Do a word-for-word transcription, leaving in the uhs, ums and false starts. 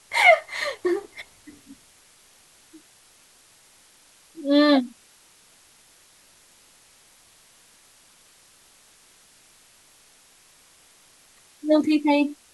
Ừ. Lương Thi Thi.